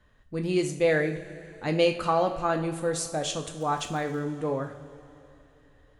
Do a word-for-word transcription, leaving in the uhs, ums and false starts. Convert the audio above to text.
When he is buried, I may call upon you for a special to watch my room door.